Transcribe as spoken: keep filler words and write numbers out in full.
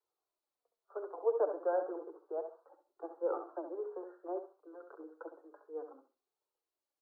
Von großer Bedeutung ist jetzt, dass wir unsere Hilfe schnellstmöglich konzentrieren.